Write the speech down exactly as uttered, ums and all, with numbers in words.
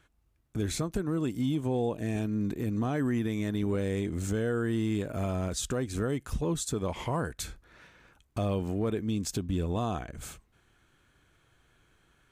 there's something really evil and, in my reading anyway, very uh, strikes very close to the heart of what it means to be alive.